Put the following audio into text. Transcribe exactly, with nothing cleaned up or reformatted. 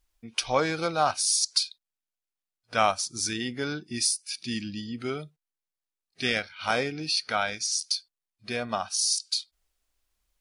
teure Last. Das Segel ist die Liebe, der Heilig Geist der Mast.